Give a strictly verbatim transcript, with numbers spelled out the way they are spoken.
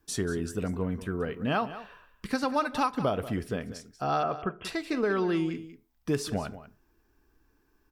series that I'm going through right now because I want to talk about a few things, uh, particularly this one.